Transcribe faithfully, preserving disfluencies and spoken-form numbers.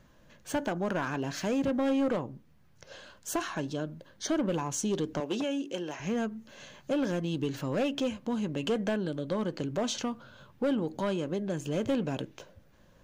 ستمر على خير ما يرام. صحيا شرب العصير الطبيعي العنب الغني بالفواكه مهم جدا لنضارة البشرة والوقاية من نزلات البرد.